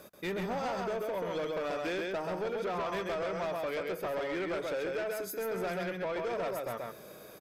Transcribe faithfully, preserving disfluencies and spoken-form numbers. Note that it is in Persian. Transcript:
اینها اهداف آماده کننده تحول جهانی برای موفقیت فراگیر بشری در سیستم زمین پایدار هستند.